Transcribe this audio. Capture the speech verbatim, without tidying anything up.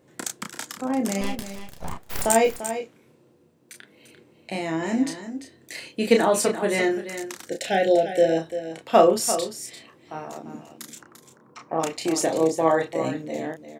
Bye, Meg. Side, side. And, and you can also, you can put, also in put in the title of the, the post. post. Um, I like to use that little bar thing there.